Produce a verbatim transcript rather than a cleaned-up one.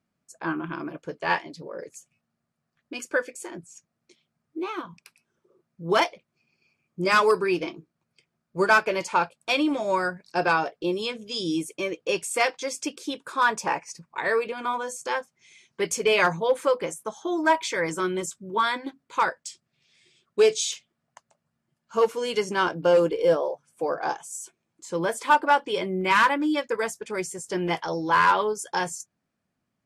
I don't know how I'm going to put that into words. Makes perfect sense. Now, what? Now we're breathing. We're not going to talk anymore about any of these except just to keep context. Why are we doing all this stuff? But today our whole focus, the whole lecture is on this one part, which hopefully does not bode ill for us. So let's talk about the anatomy of the respiratory system that allows us